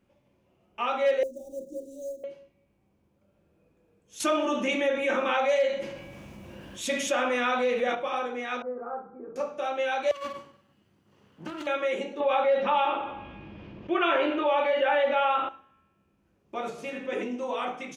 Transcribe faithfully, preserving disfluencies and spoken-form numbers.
आगे ले जाने के लिए समृद्धि में भी हम आगे, शिक्षा में आगे, व्यापार में आगे, राजकीय सत्ता में आगे। दुनिया में हिंदू आगे था, पुनः हिंदू आगे जाएगा, पर सिर्फ हिंदू आर्थिक